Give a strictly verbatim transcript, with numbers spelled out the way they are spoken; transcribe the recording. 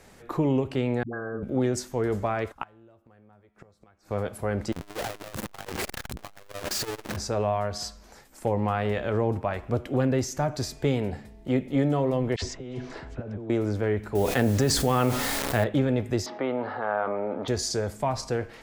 Cool looking uh, wheels for your bike. I love my Mavic Cross Max for, for M T B. I love my S L Rs for my uh, road bike. But when they start to spin, you, you no longer see that the wheel is very cool. And this one, uh, even if they spin um, just uh, faster,